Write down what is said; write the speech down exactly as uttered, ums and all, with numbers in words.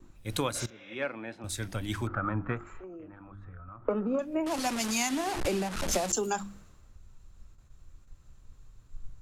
Esto va a ser el viernes, ¿no es cierto?, allí justamente sí. en el museo, ¿no? El viernes a la mañana en la, se hace una